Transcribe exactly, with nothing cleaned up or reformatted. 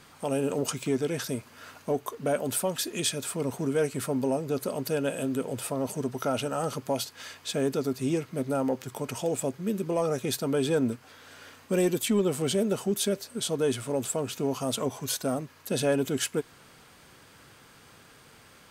alleen in omgekeerde richting. Ook bij ontvangst is het voor een goede werking van belang dat de antenne en de ontvanger goed op elkaar zijn aangepast. Zij het dat het hier met name op de korte golf wat minder belangrijk is dan bij zenden. Wanneer je de tuner voor zenden goed zet, zal deze voor ontvangst doorgaans ook goed staan, tenzij je natuurlijk split.